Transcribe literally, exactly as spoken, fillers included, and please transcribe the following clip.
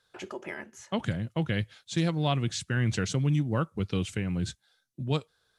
biological parents. Okay. Okay. So you have a lot of experience there. So when you work with those families, what